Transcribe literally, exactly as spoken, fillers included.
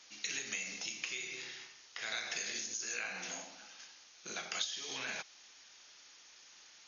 elementi che caratterizzeranno la passione